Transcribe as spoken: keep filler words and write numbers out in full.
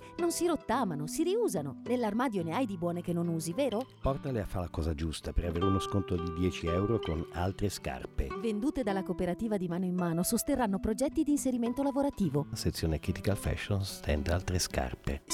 Non si rottamano, si riusano. Nell'armadio ne hai di buone che non usi, vero? Portale a fare la cosa giusta per avere uno sconto di dieci euro con altre scarpe. Vendute dalla cooperativa di Mano in Mano, sosterranno progetti di inserimento lavorativo. Sezione Critical Fashion, stand altre scarpe.